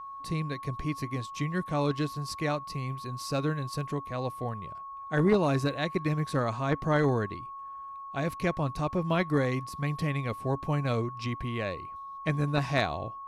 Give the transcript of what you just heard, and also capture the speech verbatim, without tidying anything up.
team that competes against junior colleges and scout teams in Southern and Central California. I realize that academics are a high priority. I have kept on top of my grades, maintaining a four point oh G P A. And then the how.